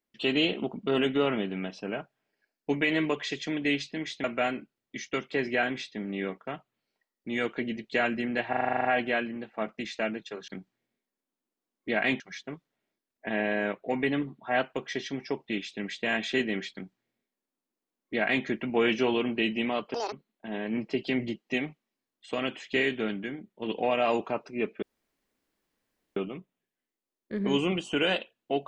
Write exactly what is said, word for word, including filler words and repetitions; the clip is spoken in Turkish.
Türkiye'de bu- böyle görmedim mesela. Bu benim bakış açımı değiştirmişti. Ben üç dört kez gelmiştim New York'a. New York'a gidip geldiğimde her geldiğimde farklı işlerde çalıştım. Ya en çalıştım. Ee, o benim hayat bakış açımı çok değiştirmişti. Yani şey demiştim. Ya en kötü boyacı olurum dediğimi hatırlıyorum. Ee, nitekim gittim. Sonra Türkiye'ye döndüm. O, o ara avukatlık yapıyordum. Hı Ve hı. uzun bir süre o